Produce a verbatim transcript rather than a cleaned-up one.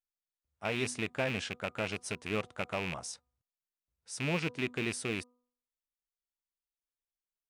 А если камешек окажется тверд, как алмаз? Сможет ли колесо